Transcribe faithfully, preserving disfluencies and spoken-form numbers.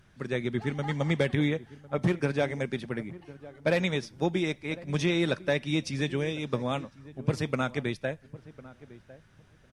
पड़ जाएगी। अभी फिर मम्मी मम्मी बैठी हुई है, अब फिर घर जाके मेरे पीछे पड़ेगी। पर एनीवेज वो भी एक एक मुझे ये लगता है कि ये चीजें जो है ये भगवान ऊपर से बना के भेजता है।